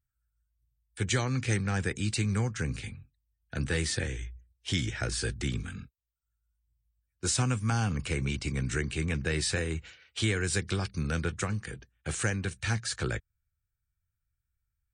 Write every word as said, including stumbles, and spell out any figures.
For John came neither eating nor drinking, and they say, He has a demon. The Son of Man came eating and drinking, and they say, Here is a glutton and a drunkard, a friend of tax collectors.